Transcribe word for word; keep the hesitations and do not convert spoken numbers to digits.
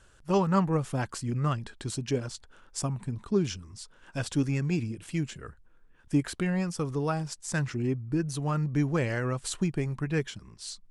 though a number of facts unite to suggest some conclusions as to the immediate future, the experience of the last century bids one beware of sweeping predictions.